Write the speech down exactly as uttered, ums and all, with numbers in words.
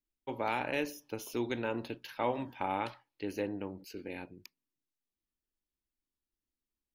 war es, das sogenannte Traumpaar der Sendung zu werden.